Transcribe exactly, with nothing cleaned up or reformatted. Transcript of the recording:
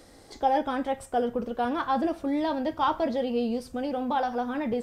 Colour contrast colour கொடுத்துருக்காங்க. அதில் ஃபுல்லாக வந்து காப்பர் ஜரிகை யூஸ் பண்ணி ரொம்ப அழகழகான டிசைன்